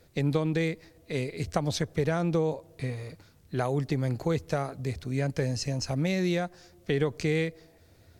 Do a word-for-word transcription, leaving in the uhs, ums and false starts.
en donde eh, estamos esperando eh, la última encuesta de estudiantes de enseñanza media, pero que